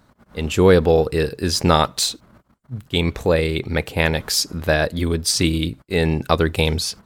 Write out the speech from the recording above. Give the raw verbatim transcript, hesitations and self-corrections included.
enjoyable is not gameplay mechanics that you would see in other games